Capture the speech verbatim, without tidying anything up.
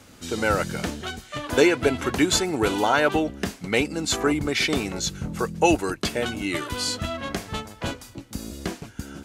America. They have been producing reliable, maintenance-free machines for over ten years.